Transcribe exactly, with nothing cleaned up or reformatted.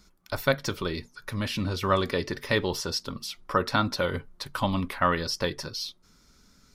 Effectively, the Commission has relegated cable systems, pro tanto, to common carrier status.